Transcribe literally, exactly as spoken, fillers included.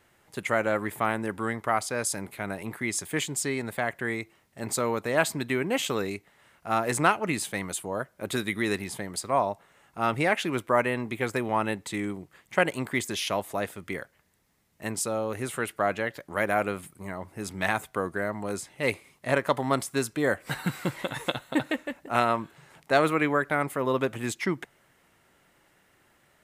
to try to refine their brewing process and kind of increase efficiency in the factory. And so what they asked him to do initially uh, is not what he's famous for, uh, to the degree that he's famous at all. Um, he actually was brought in because they wanted to try to increase the shelf life of beer. And so his first project, right out of you know his math program, was, hey, add a couple months to this beer. um, that was what he worked on for a little bit, but his true